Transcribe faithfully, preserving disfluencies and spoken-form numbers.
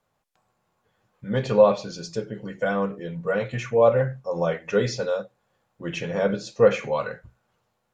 "Metylopsis" is typically found in brackish water, unlike "Dreissena", which inhabits fresh water.